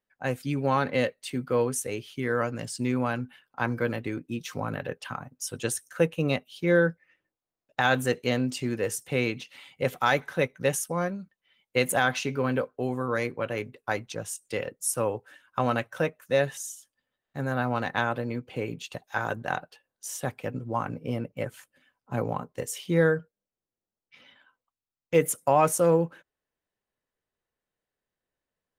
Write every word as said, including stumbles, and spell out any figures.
If you want it to go, say, here on this new one, I'm going to do each one at a time. So just clicking it here adds it into this page. If I click this one, it's actually going to overwrite what I, I just did. So I want to click this, and then I want to add a new page to add that second one in if I want this here. It's also